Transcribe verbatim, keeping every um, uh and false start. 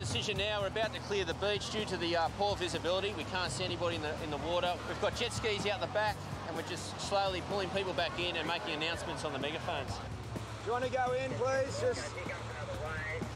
Decision now, we're about to clear the beach due to the uh, poor visibility. We can't see anybody in the, in the water. We've got jet skis out the back and we're just slowly pulling people back in and making announcements on the megaphones. Do you want to go in, please? Just